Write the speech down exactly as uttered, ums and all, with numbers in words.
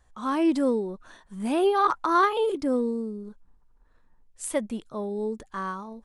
"Idle! They are idle!" said the Old Owl.